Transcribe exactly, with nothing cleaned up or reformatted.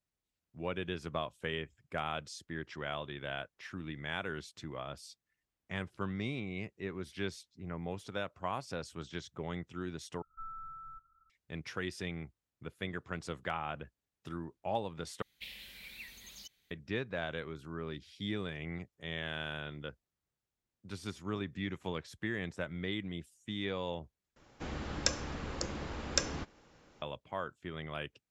what it is about faith, God, spirituality that truly matters to us. And for me, it was just, you know, most of that process was just going through the story and tracing the fingerprints of God through all of the story. I did that. It was really healing and just this really beautiful experience that made me feel fell apart, feeling like